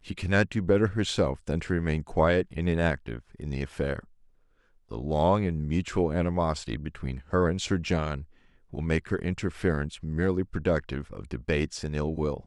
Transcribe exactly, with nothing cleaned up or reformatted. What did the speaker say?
She cannot do better herself than to remain quiet and inactive in the affair. The long and mutual animosity between her and Sir John will make her interference merely productive of debates and ill will.